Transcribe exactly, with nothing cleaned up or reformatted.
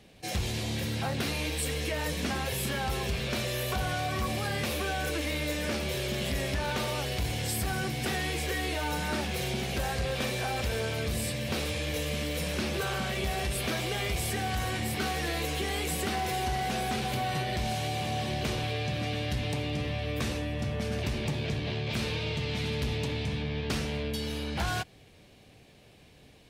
I need to get myself far away from here. You know, some days they are better than others. My explanation's medication.